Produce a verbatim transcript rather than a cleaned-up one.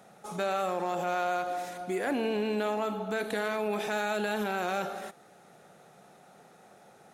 أخبارها بأن ربك أوحى لها